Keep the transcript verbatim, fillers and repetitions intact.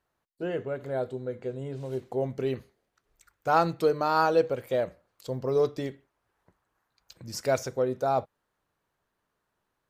Sì, poi ha creato un meccanismo che compri tanto e male perché sono prodotti di scarsa qualità.